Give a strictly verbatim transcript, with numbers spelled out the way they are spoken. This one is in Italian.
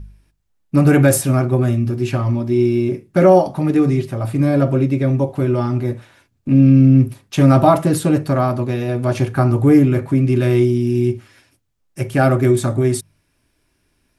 Non dovrebbe essere un argomento, diciamo, di... però come devo dirti, alla fine la politica è un po' quello anche. Mm, c'è una parte del suo elettorato che va cercando quello e quindi lei è chiaro che usa questo.